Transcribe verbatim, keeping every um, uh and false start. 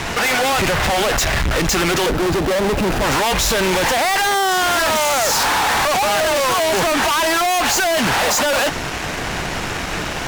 Peter Pollitt into the middle, it goes again, looking for Robson with the header! Oh, from Barry Robson! It's now